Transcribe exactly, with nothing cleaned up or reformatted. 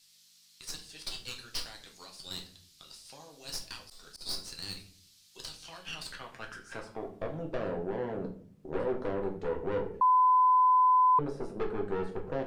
It's a fifty-acre tract of rough land on the far west outskirts of Cincinnati, with a farmhouse complex accessible only by a long, well-guarded dirt road. Missus Liquor goes for